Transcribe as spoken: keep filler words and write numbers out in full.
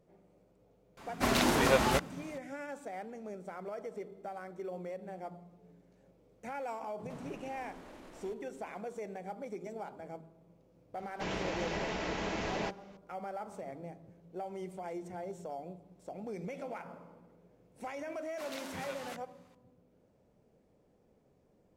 ที่ ห้าแสนหนึ่งหมื่นสามร้อยเจ็ดสิบ ตารางกิโลเมตรนะครับถ้าเราเอาพื้นที่แค่ ศูนย์จุดสามเปอร์เซ็นต์ นะครับไม่ถึงจังหวัดนะครับประมาณอำเภอเดียวเอามาเอามารับแสงเนี่ยเรามีไฟใช้สองสองหมื่นเมกะวัตต์ไฟทั้งประเทศเรามีใช้เลยนะครับ